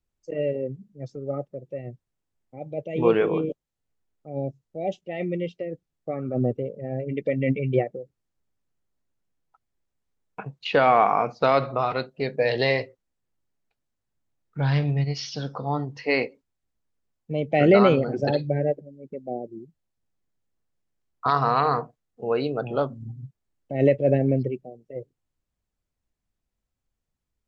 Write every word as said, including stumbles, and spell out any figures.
से शुरुआत करते हैं। आप बताइए बोलिए बोलिए। कि फर्स्ट प्राइम मिनिस्टर कौन बने थे इंडिपेंडेंट इंडिया के। अच्छा, आजाद भारत के पहले प्राइम मिनिस्टर कौन थे? नहीं, पहले नहीं, आजाद प्रधानमंत्री। भारत होने के बाद ही। हाँ हाँ, वही हाँ, मतलब। पहले प्रधानमंत्री कौन थे।